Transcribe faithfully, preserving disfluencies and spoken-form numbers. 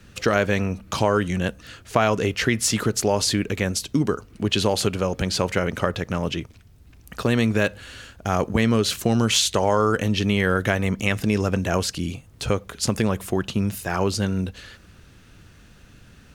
driving car unit filed a trade secrets lawsuit against Uber, which is also developing self-driving car technology, claiming that uh, Waymo's former star engineer, a guy named Anthony Lewandowski, took something like fourteen thousand